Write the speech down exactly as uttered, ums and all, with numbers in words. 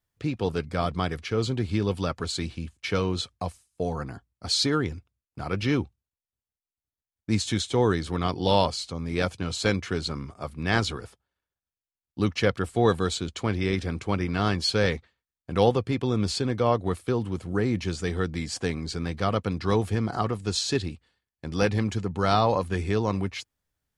people that God might have chosen to heal of leprosy, he chose a foreigner, a Syrian, not a Jew. These two stories were not lost on the ethnocentrism of Nazareth. Luke chapter four, verses twenty-eight and twenty-nine say, "And all the people in the synagogue were filled with rage as they heard these things, and they got up and drove him out of the city, and led him to the brow of the hill on which